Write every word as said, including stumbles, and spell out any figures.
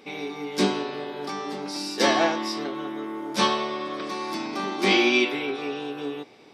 In Saturn, waiting